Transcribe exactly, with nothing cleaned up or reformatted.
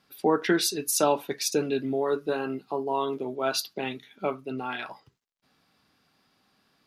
The fortress itself extended more than along the west bank of the Nile.